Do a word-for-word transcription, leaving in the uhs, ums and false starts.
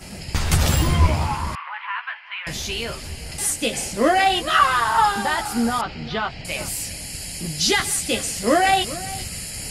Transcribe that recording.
What happened to your shield? Justice, Raven! Oh! That's not justice. Justice, Raven!